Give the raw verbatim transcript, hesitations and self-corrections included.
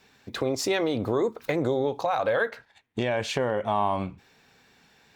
between C M E Group and Google Cloud. Eric? Yeah, sure. Um,